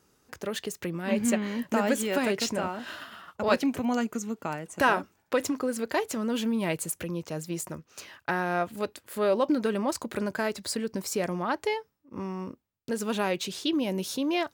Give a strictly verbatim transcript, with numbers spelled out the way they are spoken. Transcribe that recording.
трошки сприймається Мгм, та, є таке, небезпечно. та. А От, потім помаленьку звикається, та, так? потім, коли звикається, воно вже міняється сприйняття, звісно. Е, от в лобну долю мозку проникають абсолютно всі аромати, м, незважаючи хімія, не хімія,